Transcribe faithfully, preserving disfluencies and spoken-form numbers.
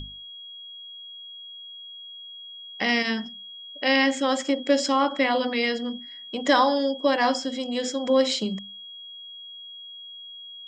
É, é, são as que o pessoal apela mesmo. Então, Coral Souvenir são boas tintas.